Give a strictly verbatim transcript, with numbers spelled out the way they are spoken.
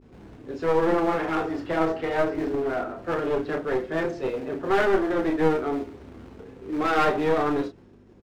And so we're going to want to house these cows, calves using a permanent temporary fencing. And primarily we're going to be doing, um, my idea on this